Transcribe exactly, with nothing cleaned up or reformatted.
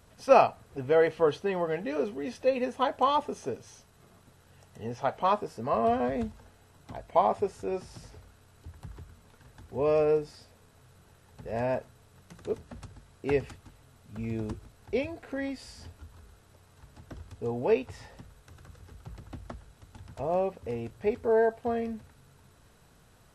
So, the very first thing we're going to do is restate his hypothesis. And his hypothesis, my hypothesis was that whoop, if you increase the weight of a paper airplane